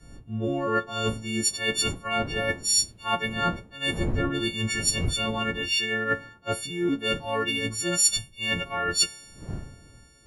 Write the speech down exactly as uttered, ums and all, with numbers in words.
More of these types of projects popping up, and I think they're really interesting, so I wanted to share a few that already exist in Ars.